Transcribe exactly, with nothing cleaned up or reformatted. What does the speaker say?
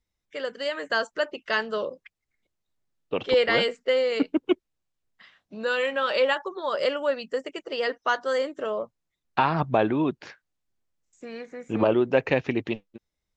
que el otro día me estabas platicando, que era ¿Tortuga? este, no, no, no, era como el huevito este que traía el pato dentro. Ah, balut. Sí, sí, El sí. balut de acá de Filipinas.